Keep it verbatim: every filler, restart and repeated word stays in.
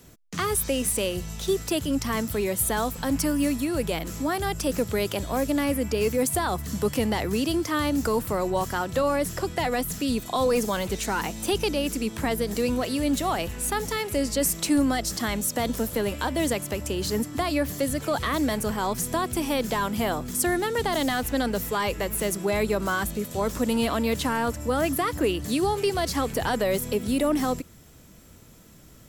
As they say, keep taking time for yourself until you're you again. Why not take a break and organize a day of yourself? Book in that reading time, go for a walk outdoors, cook that recipe you've always wanted to try. Take a day to be present doing what you enjoy. Sometimes there's just too much time spent fulfilling others' expectations that your physical and mental health start to head downhill. So remember that announcement on the flight that says wear your mask before putting it on your child? Well, exactly. You won't be much help to others if you don't help